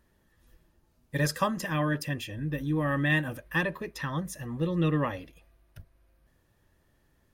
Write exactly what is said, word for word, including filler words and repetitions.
It has come to our attention that you are a man of adequate talents and little notoriety.